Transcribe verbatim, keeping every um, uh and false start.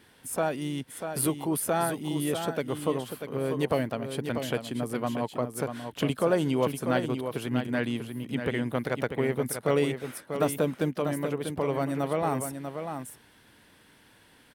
i Zukusa i jeszcze tego, forów, nie pamiętam jak się ten trzeci nazywa na okładce, czyli kolejni łowcy nagród, którzy mignęli w Imperium kontratakuje, więc z kolei w następnym tomie może być polowanie na Valance.